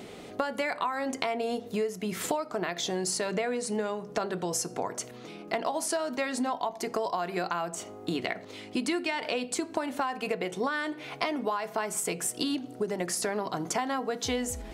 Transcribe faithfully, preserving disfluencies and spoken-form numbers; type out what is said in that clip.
But there aren't any U S B four connections, so there is no Thunderbolt support. And also there's no optical audio out either. You do get a two point five gigabit LAN and Wi-Fi six E with an external antenna, which is